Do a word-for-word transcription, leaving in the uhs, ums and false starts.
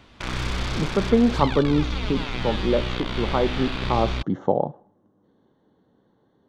Mister Ping company switched from electric to hybrid cars before.